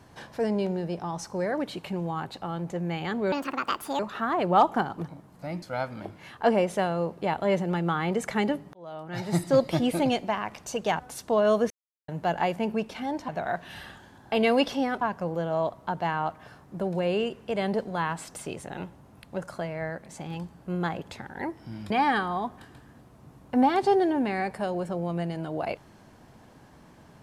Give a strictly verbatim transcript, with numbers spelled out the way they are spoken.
for the new movie All Square, which you can watch on demand. We're going to talk about that too. Hi, welcome. Thanks for having me. Okay, so yeah, like I said, my mind is kind of blown. I'm just still piecing it back to get spoil the but I think we can tether. I know we can't talk a little about the way it ended last season with Claire saying, my turn. Mm. Now, imagine an America with a woman in the White